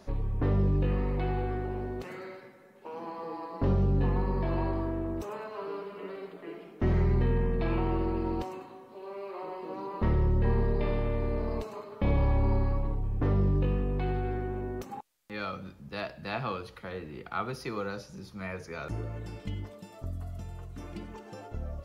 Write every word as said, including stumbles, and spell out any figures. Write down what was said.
Yo, that that hoe is crazy. I would see what else this man's got.